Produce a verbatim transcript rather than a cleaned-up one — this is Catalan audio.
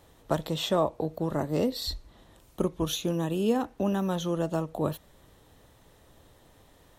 Perquè això ocorregués, proporcionaria una mesura del coeficient